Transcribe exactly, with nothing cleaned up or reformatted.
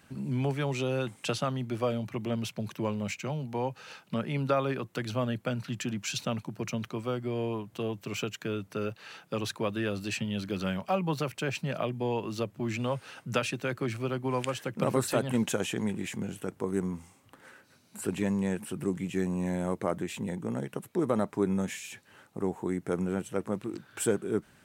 mówią, że czasami bywają problemy z punktualnością, bo no, im dalej od tak zwanej pętli, czyli przystanku początkowego, to troszeczkę te rozkłady jazdy się nie zgadzają. Albo za wcześnie, albo za późno. Da się to jakoś wyregulować tak no, w ostatnim czasie mieliśmy, że tak powiem, codziennie, co drugi dzień opady śniegu, no i to wpływa na płynność ruchu i pewne rzeczy, tak powiem, prze,